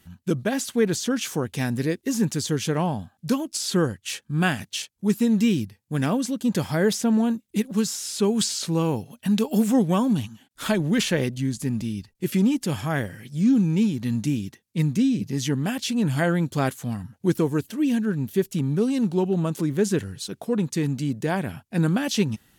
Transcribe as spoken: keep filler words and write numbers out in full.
The best way to search for a candidate isn't to search at all. Don't search, match with Indeed. When I was looking to hire someone, it was so slow and overwhelming. I wish I had used Indeed. If you need to hire, you need Indeed. Indeed is your matching and hiring platform with over three hundred fifty million global monthly visitors, according to Indeed data, and a matching